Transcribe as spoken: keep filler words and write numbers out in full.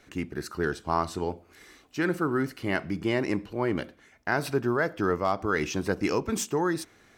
Keep it as clear as possible. Jennifer Ruth Camp began employment as the Director of Operations at the Open Stories